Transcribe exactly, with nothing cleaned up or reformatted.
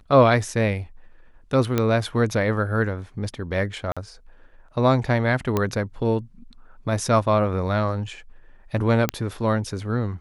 Oh, I say, those were the last words I ever heard of Mister Bagshaw's. A long time afterwards I pulled myself out of the lounge and went up to Florence's room.